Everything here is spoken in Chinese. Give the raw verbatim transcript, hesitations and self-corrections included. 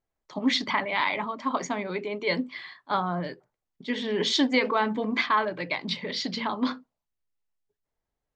同时谈恋爱，然后他好像有一点点呃，就是世界观崩塌了的感觉，是这样吗？